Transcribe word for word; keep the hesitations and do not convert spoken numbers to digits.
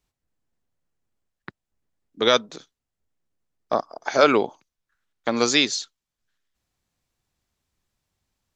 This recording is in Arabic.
بجد. آه، حلو. كان لذيذ.